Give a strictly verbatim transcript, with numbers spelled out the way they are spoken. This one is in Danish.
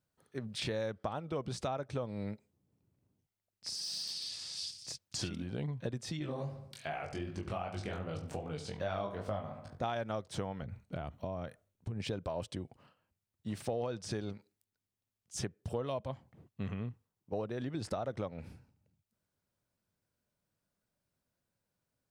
Tja, barnedåbet starter klokken tidligt, ikke? Er det ti eller? Ja, det, det plejer det gerne at være sådan en formiddagsting. Ja, okay, fair nok. Der er jeg nok tømmermænd, ja. Og potentielt bagstiv. I forhold til, til bryllupper, mm-hmm. hvor det alligevel starter klokken